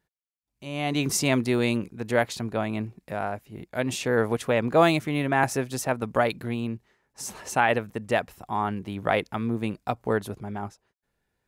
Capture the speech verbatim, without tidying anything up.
And you can see I'm doing the direction I'm going in. Uh, if you're unsure of which way I'm going, if you're new to Massive, just have the bright green side of the depth on the right. I'm moving upwards with my mouse.